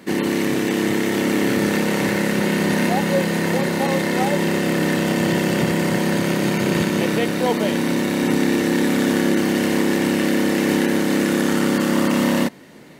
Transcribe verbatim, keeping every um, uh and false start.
Propane.